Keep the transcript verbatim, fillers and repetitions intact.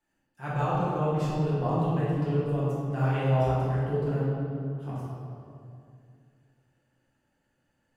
Hij bouwt ook wel een bijzondere band op met die club, want na Real gaat hij naar Tottenham, gaat